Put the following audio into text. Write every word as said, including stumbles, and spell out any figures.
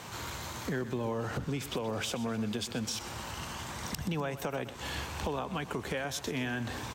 air blower, leaf blower somewhere in the distance. Anyway, I thought I'd pull out Microcast and